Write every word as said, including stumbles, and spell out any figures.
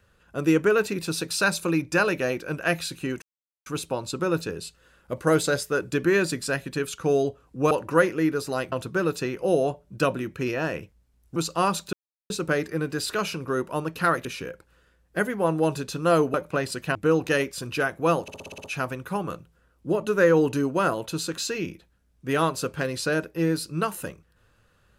and the ability to successfully delegate and execute responsibilities, a process that De Beers executives call what great leaders like accountability, or W P A. Was asked to participate in a discussion group on the charactership. Everyone wanted to know what workplace account Bill Gates and Jack Welch have in common. What do they all do well to succeed? The answer, Penny said, is nothing.